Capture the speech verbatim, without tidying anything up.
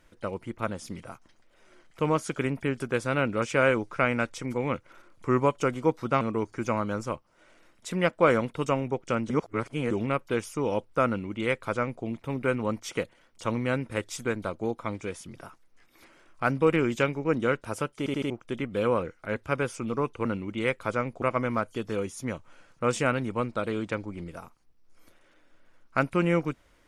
했다고 비판했습니다. 토머스 그린필드 대사는 러시아의 우크라이나 침공을 불법적이고 부당으로 규정하면서 침략과 영토 정복 전쟁이 용납될 수 없다는 우리의 가장 공통된 원칙에 정면 배치된다고 강조했습니다. 안보리 의장국은 열다섯 개의 국들이 매월 알파벳 순으로 도는 우리의 가장 고라감에 맞게 되어 있으며 러시아는 이번 달의 의장국입니다. 안토니오 구